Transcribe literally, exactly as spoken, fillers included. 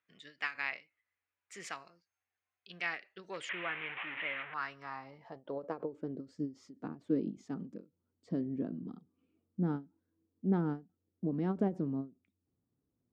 嗯，就是大概至少应该如果去外面自费的话，应该很多大部分都是十八岁以上的成人嘛。那那我们要再怎么